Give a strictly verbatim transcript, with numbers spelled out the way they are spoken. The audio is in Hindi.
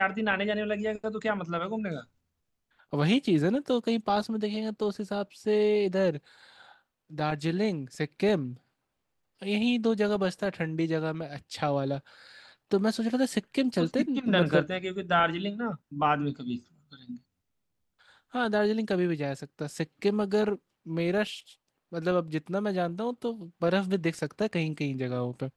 चार दिन आने जाने में लग जाएगा तो क्या मतलब है घूमने का। वही चीज है ना, तो कहीं पास में देखेंगे तो उस हिसाब से इधर दार्जिलिंग सिक्किम, यही दो जगह बचता है ठंडी जगह में अच्छा वाला। तो मैं सोच रहा था सिक्किम तो चलते न- सिक्किम डन मतलब करते हैं, क्योंकि दार्जिलिंग ना बाद में कभी एक्सप्लोर करेंगे। हाँ दार्जिलिंग कभी भी जा सकता है। सिक्किम अगर मेरा श- मतलब अब जितना मैं जानता हूँ तो बर्फ भी दिख सकता है कहीं कहीं जगहों पे।